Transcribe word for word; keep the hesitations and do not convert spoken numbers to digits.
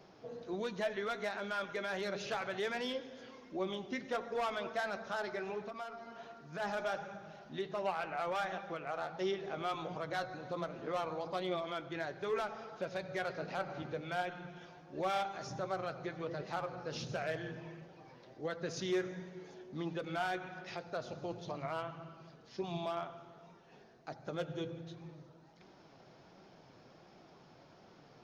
وجها لوجه أمام جماهير الشعب اليمني. ومن تلك القوى من كانت خارج المؤتمر ذهبت لتضع العوائق والعراقيل أمام مخرجات مؤتمر الحوار الوطني وأمام بناء الدولة، ففجرت الحرب في دماج، واستمرت جدوى الحرب تشتعل وتسير من دماج حتى سقوط صنعاء ثم التمدد